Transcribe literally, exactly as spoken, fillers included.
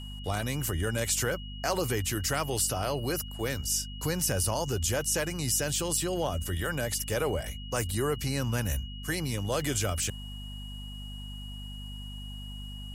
Planning for your next trip? Elevate your travel style with Quince. Quince has all the jet-setting essentials you'll want for your next getaway, like European linen, premium luggage options.